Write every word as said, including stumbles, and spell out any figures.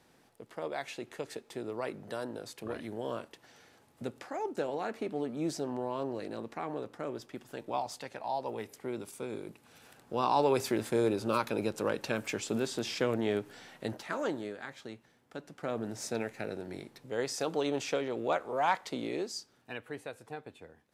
The probe actually cooks it to the right doneness to right. what you want. The probe, though, a lot of people use them wrongly. Now, the problem with the probe is people think, well, I'll stick it all the way through the food. Well, all the way through the food is not going to get the right temperature. So this is showing you and telling you, actually, put the probe in the center cut of the meat. Very simple. Even shows you what rack to use. And it presets the temperature.